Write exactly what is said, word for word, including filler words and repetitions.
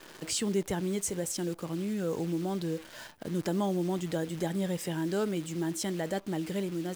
L'action déterminée de Sébastien Lecornu, euh, au moment de, notamment au moment du, du dernier référendum et du maintien de la date malgré les menaces